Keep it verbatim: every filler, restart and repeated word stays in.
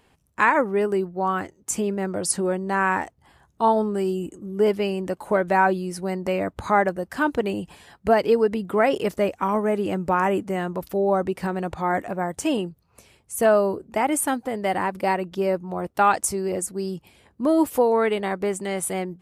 I really want team members who are not only living the core values when they are part of the company, but it would be great if they already embodied them before becoming a part of our team. So that is something that I've got to give more thought to as we move forward in our business and